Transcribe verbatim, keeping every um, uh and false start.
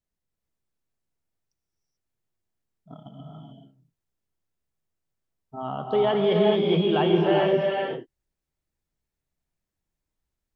हाँ तो यार यही यही लाइफ है।